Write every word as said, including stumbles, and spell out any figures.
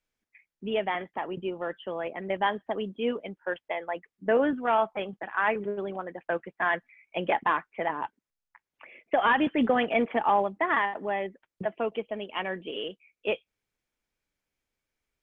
the events that we do virtually and the events that we do in person. Like those were all things that I really wanted to focus on and get back to that. So obviously going into all of that was the focus and the energy. It